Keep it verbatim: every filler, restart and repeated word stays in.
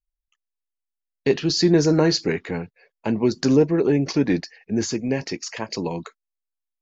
It was seen as an icebreaker and was deliberately included in the Signetics catalogue.